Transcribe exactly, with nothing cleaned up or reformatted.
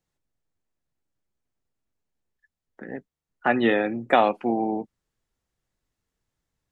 对，攀岩、高尔夫，